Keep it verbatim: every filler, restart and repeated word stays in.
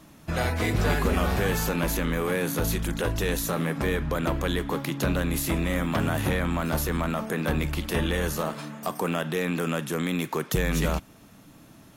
Niko na pesa na semeweza si tutatesa, mebeba na pale kwa kitanda ni sinema na hema, nasema napenda nikiteleza, ako na dendo na jua mimi niko tenda.